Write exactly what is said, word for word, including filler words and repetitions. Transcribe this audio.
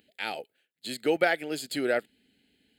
out. Just go back and listen to it after.